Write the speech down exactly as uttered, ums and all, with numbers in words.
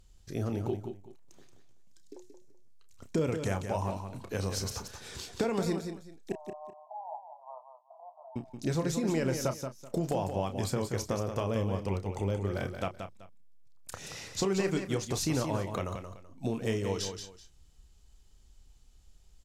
Ihan niin kuin törkeän pahan Esossasta. Törmäsin... Ja se oli siinä mielessä kuvaavaa, ja se oikeastaan antaa leimaa tuolle koko levylle, että se oli levy, josta sinä aikana mun ei olisi